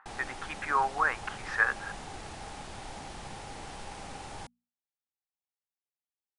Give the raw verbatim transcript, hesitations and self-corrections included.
Did he keep you awake, he said?